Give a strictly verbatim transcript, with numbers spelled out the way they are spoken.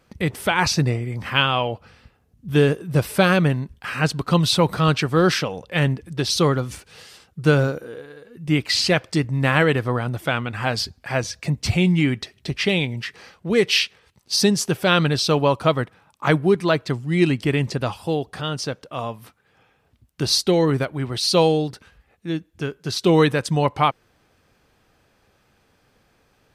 It's fascinating how the the famine has become so controversial, and the sort of the the accepted narrative around the famine has has continued to change, which, since the famine is so well covered, I would like to really get into the whole concept of the story that we were sold, the the, the story that's more popular.